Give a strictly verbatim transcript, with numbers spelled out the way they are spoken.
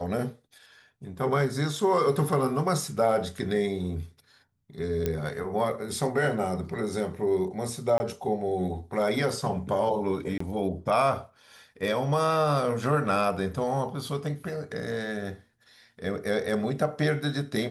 né? Então, mas isso eu estou falando numa cidade que nem é, eu moro em São Bernardo, por exemplo, uma cidade como para ir a São Paulo e voltar é uma jornada. Então, a pessoa tem que pen- é, é, é é muita perda de tempo.